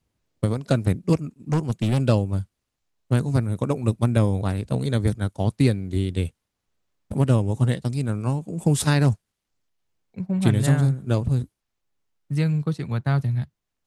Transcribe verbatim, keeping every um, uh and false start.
Mày vẫn cần phải đốt đốt một tí ban đầu mà. Mày cũng phải có động lực ban đầu. Và tao nghĩ là việc là có tiền thì để bắt đầu mối quan hệ, tao nghĩ là nó cũng không sai đâu. Cũng không Chỉ hẳn là trong nha. giai đoạn đầu thôi. Riêng câu chuyện của tao chẳng hạn,